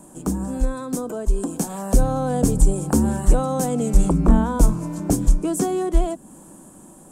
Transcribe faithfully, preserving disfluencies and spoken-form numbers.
No, I'm nobody. You're everything. You're enemy now. You say you did.